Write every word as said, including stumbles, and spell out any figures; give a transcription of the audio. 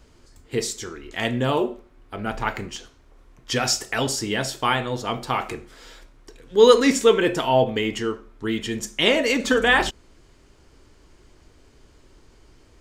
history. And no, I'm not talking just L C S finals. I'm talking, well, at least limit it to all major regions and international.